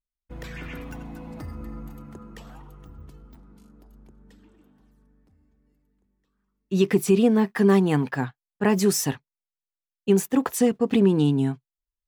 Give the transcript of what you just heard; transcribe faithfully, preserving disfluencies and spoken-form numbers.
Екатерина Кононенко, продюсер. Инструкция по применению.